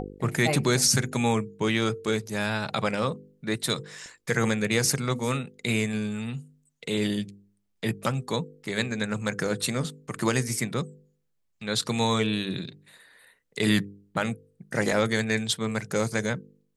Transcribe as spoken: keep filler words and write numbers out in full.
Porque de hecho puedes Exacto. hacer como el pollo después ya apanado. De hecho, te recomendaría hacerlo con el, el, el panko que venden en los mercados chinos, porque igual es distinto. No es como el, el pan rallado que venden en supermercados de acá.